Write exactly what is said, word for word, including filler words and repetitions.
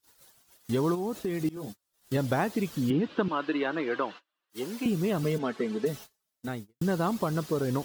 எவ்வளவோ தேடியும் என் பேக்கரிக்கு ஏத்த மாதிரியான இடம் எங்கேயுமே அமைய மாட்டேங்குது. நான் என்னதான் பண்ண போறேனோ?